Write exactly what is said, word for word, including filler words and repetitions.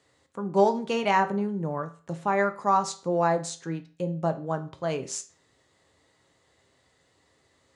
From Golden Gate Avenue north, the fire crossed the wide street in but one place.